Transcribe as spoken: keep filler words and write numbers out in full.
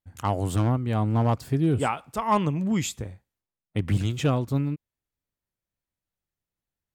Ha, o zaman bir anlam atfediyorsun. Ya ta anlamı bu işte. E bilinçaltının